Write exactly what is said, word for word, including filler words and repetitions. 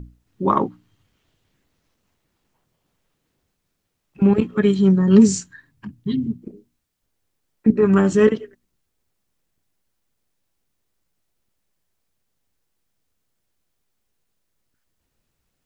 Wow, muy originales. Demasiado originales.